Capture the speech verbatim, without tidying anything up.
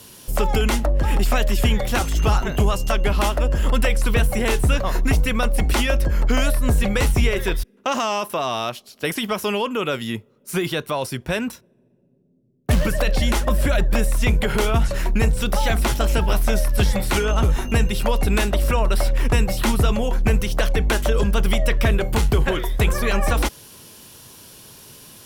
So dünn, ich fall dich wie ein Klappspaten. Du hast lange Haare und denkst, du wärst die Hellste. Nicht emanzipiert, höchstens emaciated. Haha, verarscht. Denkst du, ich mach so eine Runde oder wie? Sehe ich etwa aus wie Pent? Du bist edgy und für ein bisschen Gehör nennst du dich einfach nach dem rassistischen Slur. Nenn dich Motte, nenn dich Flawless, nenn dich Kusamo, nenn dich nach dem Battle um, weil du wieder keine Punkte holst. Denkst du ernsthaft?